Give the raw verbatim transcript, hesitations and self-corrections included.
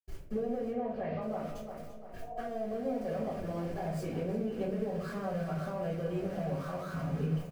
มื้อวันนี้ลงใส่ต้องแบบเออมื้อนี้ใส่ต้องแบบร้อยแปดสิบยังไม่ยังไม่รวมข้าวเลยค่ะข้าวไรเบอรี่ไม่พอข้าวขาวอีก